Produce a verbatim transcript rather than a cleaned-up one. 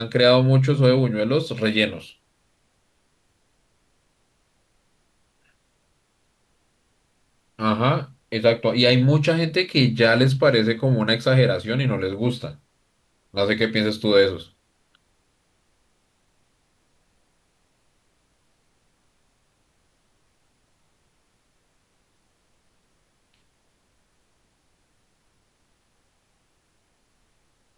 Han creado muchos o de buñuelos rellenos. Ajá, exacto. Y hay mucha gente que ya les parece como una exageración y no les gusta. No sé qué piensas tú de esos.